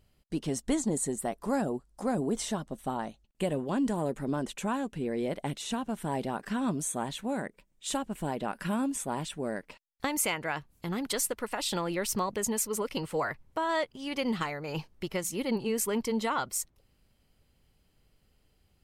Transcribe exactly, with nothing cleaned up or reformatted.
Because businesses that grow, grow with Shopify. Get a one dollar per month trial period at shopify.com slash work. Shopify.com slash work. I'm Sandra, and I'm just the professional your small business was looking for. But you didn't hire me because you didn't use LinkedIn Jobs.